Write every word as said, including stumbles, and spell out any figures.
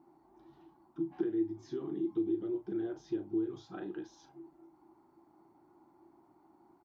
Tutte le edizioni dovevano tenersi a Buenos Aires.